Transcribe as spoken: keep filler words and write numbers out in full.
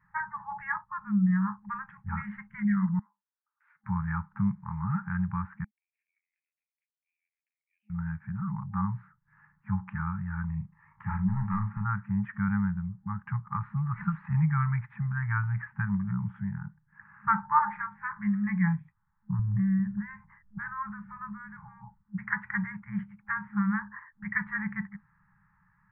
Sen de hobi yapmadın mı ya? Bana çok ya, değişik geliyor bu. Spor yaptım ama yani basket falan ama dans yok ya, yani kendimi dans ederken hiç göremedim. Bak çok aslında sırf seni görmek için bile gelmek isterim, biliyor musun yani? Bak bu akşam sen benimle gel. Ee, ve ben orada sana böyle o birkaç kadeh değiştikten sonra birkaç hareket